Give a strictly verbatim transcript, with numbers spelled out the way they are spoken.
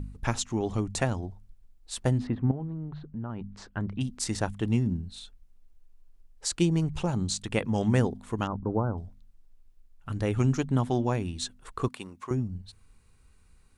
pastoral hotel, spends his mornings, nights and eats his afternoons, scheming plans to get more milk from out the well, and a hundred novel ways of cooking prunes.